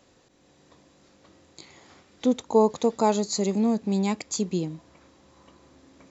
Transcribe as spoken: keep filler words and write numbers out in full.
тут кое кто кажется ревнует меня к тебе